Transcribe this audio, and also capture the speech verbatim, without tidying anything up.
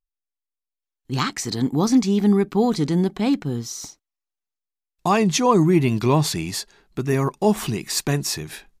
The accident wasn't even reported in the papers. I enjoy reading glossies, but they are awfully expensive.